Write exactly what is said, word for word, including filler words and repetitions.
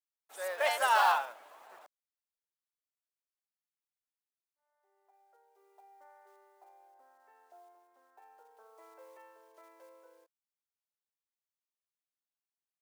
Spesa!